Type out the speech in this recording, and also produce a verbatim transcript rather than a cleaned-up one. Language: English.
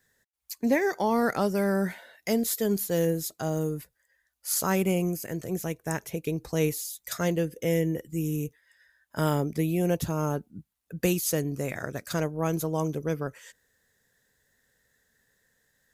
There are other instances of sightings and things like that taking place kind of in the um, the Uinta Basin there that kind of runs along the river.